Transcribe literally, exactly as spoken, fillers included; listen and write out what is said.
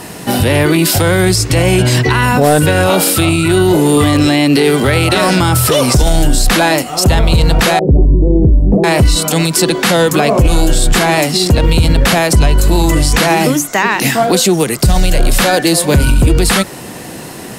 Very first day I One. fell for you and landed right on my face. Boom, splash, stab me in the back. Threw me to the curb like blues trash. Left me in the past like who is that? Who's that? Damn, wish you would've told me that you felt this way. You been